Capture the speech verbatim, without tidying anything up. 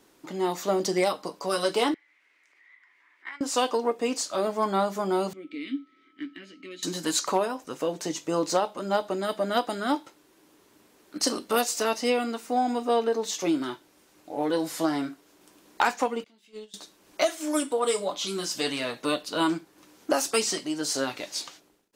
can now flow into the output coil again. And the cycle repeats over and over and over again. And as it goes into this coil, the voltage builds up and up and up and up and up until it bursts out here in the form of a little streamer or a little flame. I've probably confused everybody watching this video, but um, that's basically the circuit.